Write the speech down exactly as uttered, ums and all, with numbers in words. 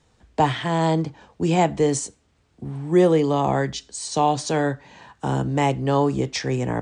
Behind, we have this really large saucer uh, magnolia tree in our